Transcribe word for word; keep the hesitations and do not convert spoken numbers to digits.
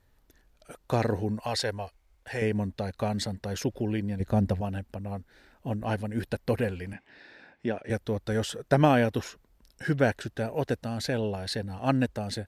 karhun asema heimon tai kansan tai sukulinjani kantavanhempana on, on aivan yhtä todellinen. Ja, ja tuota, jos tämä ajatus hyväksytään, otetaan sellaisena, annetaan se